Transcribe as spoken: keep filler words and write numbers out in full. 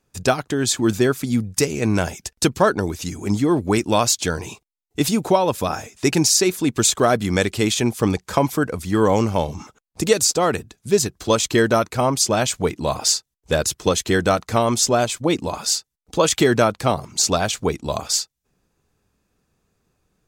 Doctors who are there for you day and night to partner with you in your weight loss journey. If you qualify, they can safely prescribe you medication from the comfort of your own home. To get started, visit plushcare.com slash weight loss. That's plushcare.com slash weight loss. plushcare.com slash weight loss.